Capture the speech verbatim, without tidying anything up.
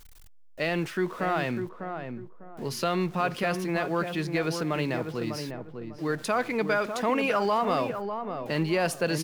And true crime. And true crime. Will some podcasting some network podcasting just give us some money now, please? Now, please? We're talking about We're talking Tony about Alamo. Tony Alamo. And yes, that is